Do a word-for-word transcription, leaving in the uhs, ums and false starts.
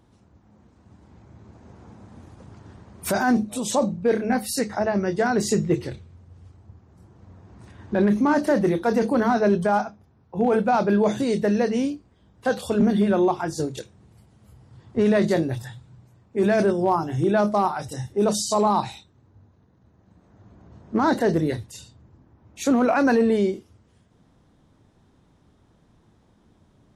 فأن تصبر نفسك على مجالس الذكر، لأنك ما تدري، قد يكون هذا الباب هو الباب الوحيد الذي تدخل منه إلى الله عز وجل، إلى جنته، إلى رضوانه، إلى طاعته، إلى الصلاح. ما تدري أنت شنو العمل اللي